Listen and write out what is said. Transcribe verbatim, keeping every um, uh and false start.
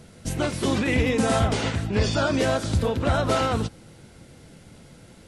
Субина, не знам јас што правам.